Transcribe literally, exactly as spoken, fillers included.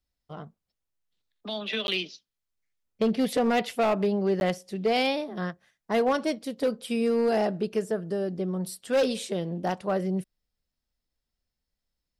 Bonjour, Lise. Thank you so much for being with us today. Uh, I wanted to talk to you uh, because of the demonstration that was in